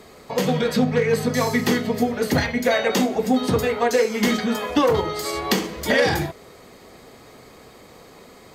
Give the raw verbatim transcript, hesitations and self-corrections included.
Og nu det to blæder, som jeg vil føle for fuld af slam. Jeg gerne er brug og fuld, som ikke var det, jeg useless thugs. Yeah.